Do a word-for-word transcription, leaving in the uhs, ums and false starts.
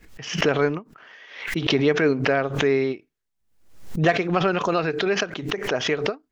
ese terreno y quería preguntarte, ya que más o menos conoces, tú eres arquitecta, ¿cierto?